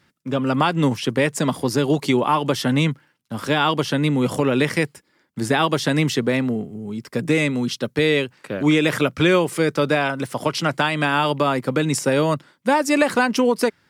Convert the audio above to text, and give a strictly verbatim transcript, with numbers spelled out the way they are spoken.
גם למדנו שבעצם החוזה רוקי הוא ארבע שנים, אחרי ארבע שנים הוא יכול ללכת, וזה ארבע שנים שבהם הוא, הוא יתקדם, הוא ישתפר, כן. הוא ילך לפלייאוף, אתה יודע, לפחות שנתיים מהארבע, יקבל ניסיון, ואז ילך לאן שהוא רוצה.